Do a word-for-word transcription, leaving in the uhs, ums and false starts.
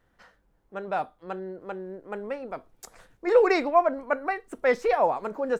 มันแบบมันมันมันไม่แบบไม่รู้ดิกูว่ามันมันไม่สเปเชียลอ่ะมันควรจะ